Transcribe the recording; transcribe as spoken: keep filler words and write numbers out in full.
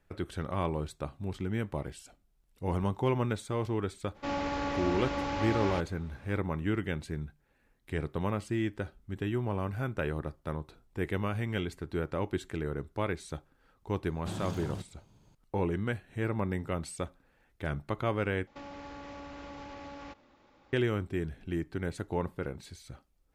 herätyksen aalloista muslimien parissa. Ohjelman kolmannessa osuudessa kuulet virolaisen Herman Jürgensin kertomana siitä, miten Jumala on häntä johdattanut tekemään hengellistä työtä opiskelijoiden parissa kotimaassaan Virossa. Olimme Hermannin kanssa kämppäkavereita keljointiin liittyneessä konferenssissa.